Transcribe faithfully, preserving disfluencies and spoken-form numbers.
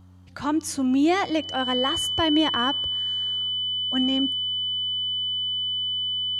Kommt zu mir, legt eure Last bei mir ab und nehmt